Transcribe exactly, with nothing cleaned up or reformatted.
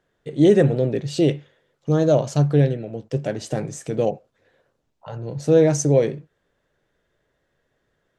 家でも飲んでるし、この間はサークルにも持ってったりしたんですけど、あの、それがすごい